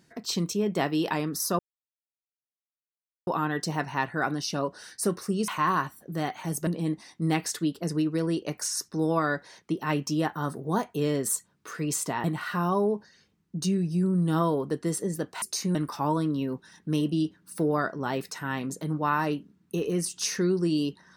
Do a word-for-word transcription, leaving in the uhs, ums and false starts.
Chintia Devi. I am so honored to have had her on the show. So please, path that has been in next week as we really explore the idea of what is priestess and how do you know that this is the tune calling you maybe for lifetimes, and why it is truly